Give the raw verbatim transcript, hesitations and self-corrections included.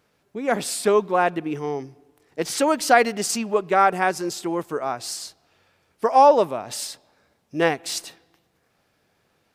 We are so glad to be home. It's so excited to see what God has in store for us, for all of us, next.